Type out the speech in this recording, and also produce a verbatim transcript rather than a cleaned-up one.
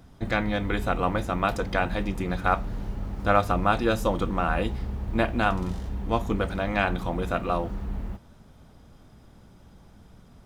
การเงินบริษัทเราไม่สามารถจัดการให้จริงๆนะครับแต่เราสามารถที่จะส่งจดหมายแนะนำว่าคุณเป็นพนักงานของบริษัทเรา